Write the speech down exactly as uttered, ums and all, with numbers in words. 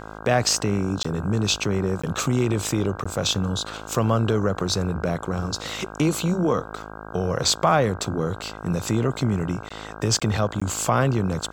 backstage and administrative and creative theater professionals from underrepresented backgrounds. If you work or aspire to work in the theater community, this can help you find your next